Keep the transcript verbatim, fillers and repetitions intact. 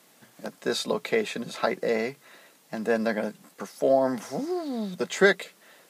at this location is height A, and then they're going to perform the trick